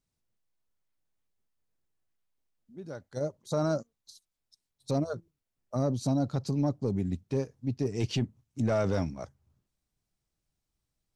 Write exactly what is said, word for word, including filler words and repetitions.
Bir dakika sana sana abi sana katılmakla birlikte bir de ekim ilavem var.